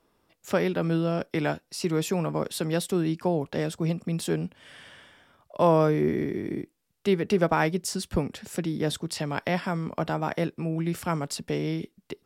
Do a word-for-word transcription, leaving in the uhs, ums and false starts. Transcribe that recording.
forældremøder eller situationer, hvor, som jeg stod i i går, da jeg skulle hente min søn. Og øh, det, det var bare ikke et tidspunkt, fordi jeg skulle tage mig af ham, og der var alt muligt frem og tilbage. Det,